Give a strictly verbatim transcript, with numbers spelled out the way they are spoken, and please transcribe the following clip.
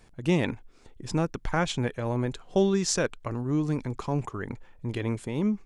Again, is not the passionate element wholly set on ruling and conquering and getting fame?